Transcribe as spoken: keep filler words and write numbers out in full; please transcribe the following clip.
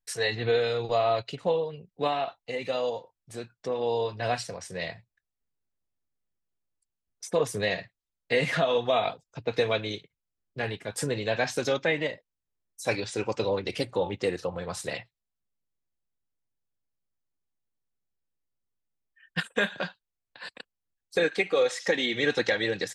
ですね、自分は基本は映画をずっと流してますね。そうですね。映画を、まあ、片手間に何か常に流した状態で作業することが多いんで、結構見てると思いますね。それ結構しっかり見るときは見るんです